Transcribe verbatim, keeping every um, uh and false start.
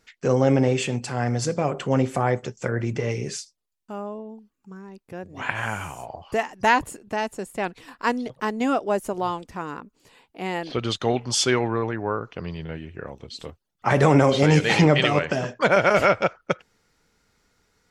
the elimination time is about twenty-five to thirty days. Oh my goodness. Wow. That that's that's astounding. I, I knew it was a long time. And so does Golden Seal really work? I mean, you know, you hear all this stuff. I don't know so anything anyway. about that.